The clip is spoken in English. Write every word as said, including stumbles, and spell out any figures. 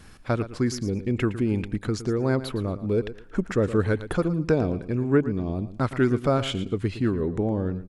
Had a policeman intervened because their lamps were not lit, Hoopdriver had cut them down and ridden on after the fashion of a hero born.